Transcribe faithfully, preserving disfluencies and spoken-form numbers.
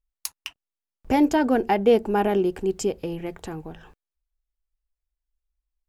Pentagon adek maralik nitie ei rectangle.